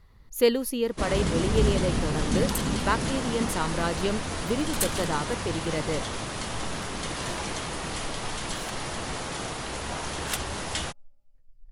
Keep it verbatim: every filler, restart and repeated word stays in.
செலூசியர் படை வெளியேறியதைத் தொடர்ந்து பாக்டிரியன் சாம்ராஜ்யம் விரிவு பெற்றதாகத் தெரிகிறது.